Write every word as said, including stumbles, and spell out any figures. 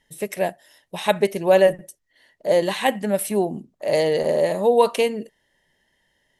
الفكرة وحبت الولد. آه، لحد ما في يوم آه، هو كان